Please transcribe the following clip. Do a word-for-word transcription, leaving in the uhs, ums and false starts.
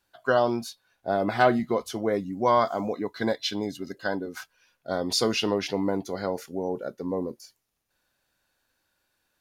background, um, how you got to where you are, and what your connection is with the kind of um, social, emotional, mental health world at the moment.